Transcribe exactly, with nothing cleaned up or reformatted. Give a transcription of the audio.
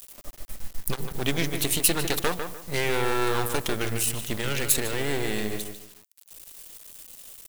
Non, au début, je m'étais fixé vingt-quatre heures, et euh, en fait, bah, je me suis senti bien, j'ai accéléré, et